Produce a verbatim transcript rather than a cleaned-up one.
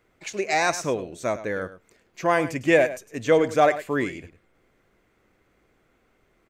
actually assholes out there trying to get Joe Exotic freed.